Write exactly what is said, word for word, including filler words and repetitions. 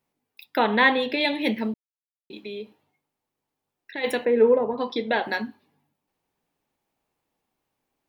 ก่อนหน้านี้ก็ยังเห็นทำดีๆใครจะไปรู้หรอกว่าเขาคิดแบบนั้น